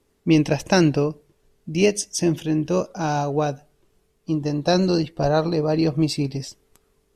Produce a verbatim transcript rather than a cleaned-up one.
Mientras tanto, Dietz se enfrentó a Awad, intentando dispararle varios misiles.